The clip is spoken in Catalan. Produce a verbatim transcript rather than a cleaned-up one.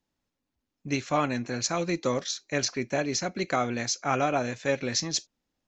Difon entre els auditors els criteris aplicables a l'hora de fer les inspeccions